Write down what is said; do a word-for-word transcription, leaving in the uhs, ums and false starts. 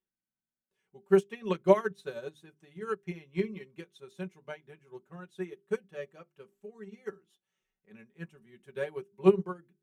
Well, Christine Lagarde says if the European Union gets a central bank digital currency, it could take up to four years. In an interview today with Bloomberg